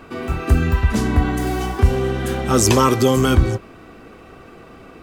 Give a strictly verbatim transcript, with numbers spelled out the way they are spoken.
از مردم